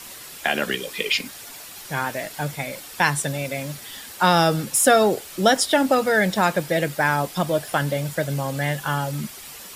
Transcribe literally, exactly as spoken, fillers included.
at every location. Got it. Okay. Fascinating. Um, so let's jump over and talk a bit about public funding for the moment. Um,